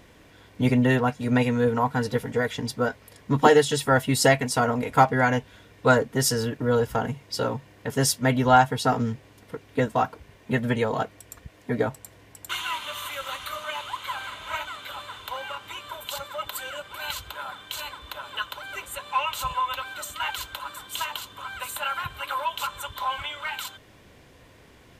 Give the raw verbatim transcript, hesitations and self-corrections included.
You can do, like, you can make it move in all kinds of different directions. But I'm going to play this just for a few seconds so I don't get copyrighted. But this is really funny. So if this made you laugh or something, give, like, give the video a like. Here we go.